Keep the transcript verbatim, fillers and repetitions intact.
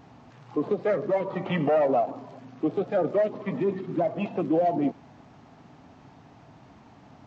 o sacerdote que imola, o sacerdote que diante da vista do homem